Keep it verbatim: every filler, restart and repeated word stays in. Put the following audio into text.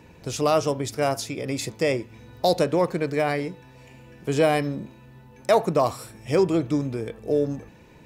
de salarisadministratie en I C T altijd door kunnen draaien. We zijn elke dag heel drukdoende om